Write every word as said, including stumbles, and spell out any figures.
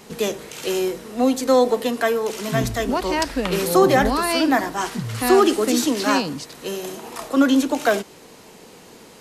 で、えー、もう一度ご見解をお願いしたいのと、えー、そうであるとするならば、総理ご自身が、えー、この臨時国会